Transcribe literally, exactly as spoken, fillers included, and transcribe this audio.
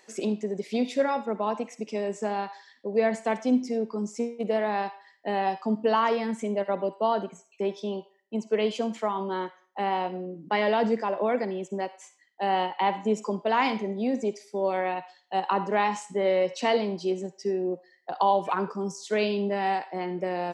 into the future of robotics, because uh, we are starting to consider uh, uh, compliance in the robot bodies, taking inspiration from uh, um, biological organisms that uh, have this compliance and use it for uh, uh, address the challenges to uh, of unconstrained uh, and uh,